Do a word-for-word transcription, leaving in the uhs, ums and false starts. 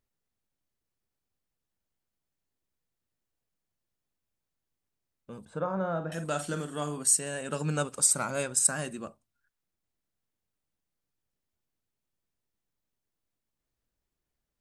بصراحة أنا بحب أفلام الرعب، بس هي رغم إنها بتأثر عليا بس عادي بقى.